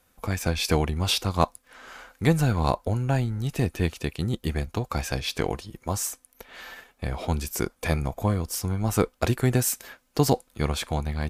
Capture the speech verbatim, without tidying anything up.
開催しておりましたが、現在はオンラインにて定期的にイベントを開催しております。えー、本日天の声を務めますアリクイです。どうぞよろしくお願いいたします。